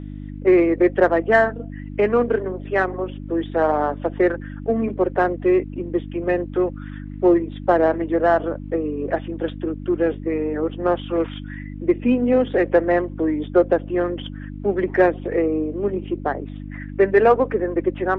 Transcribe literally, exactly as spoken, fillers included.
eh, de traballar e non renunciamos pois a facer un importante investimento pois para mellorar eh, as infraestructuras de os nosos veciños e tamén pois dotacións públicas eh, municipais. Dende logo que dende que chegamos